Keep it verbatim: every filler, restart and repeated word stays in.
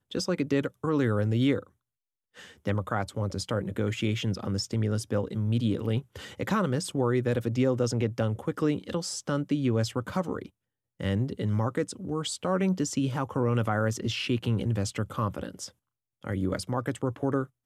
just like it did earlier in the year. Democrats want to start negotiations on the stimulus bill immediately. Economists worry that if a deal doesn't get done quickly, it'll stunt the U S recovery. And in markets, we're starting to see how coronavirus is shaking investor confidence. Our U S markets reporter,